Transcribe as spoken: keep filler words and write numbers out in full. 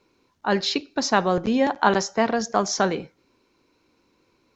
El xic passava el dia a les terres del Saler.